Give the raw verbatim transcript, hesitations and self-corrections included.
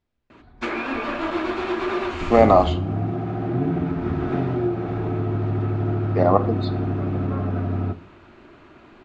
اشمعنى عشرة؟ يعني ما كنتش